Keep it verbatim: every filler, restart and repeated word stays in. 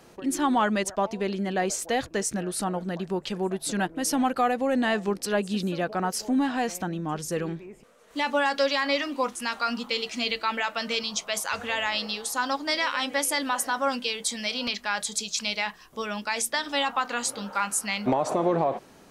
Ինձ համար մեծ պատիվ է լինել այստեղ, տեսնել ուսանողների ոգևորությունը։ Մեզ համար կարևոր է նաև, որ ծրագիրն իրականացվում է Հայաստանի մարզերում։ Լաբորատորիաներում գործնական գիտելիքները կամրապնդեն ինչպես ագրարայինի ուսանողները, այնպես էլ մասնավոր ընկերությունների ներկայացուցիչները, որոնք այստեղ վերապատրաստում կանցնեն։ Մասնավոր